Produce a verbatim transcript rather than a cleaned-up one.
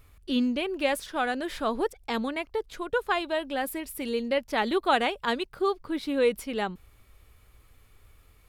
Indane gas সরানো সহজ এমন একটা ছোট ফাইবার গ্লাসের সিলিণ্ডার চালু করায় আমি খুব খুশি হয়েছিলাম।